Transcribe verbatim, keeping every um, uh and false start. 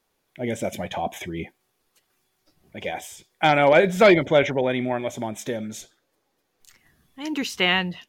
I guess that's my top three. I guess. I don't know. It's not even pleasurable anymore unless I'm on stims. I understand.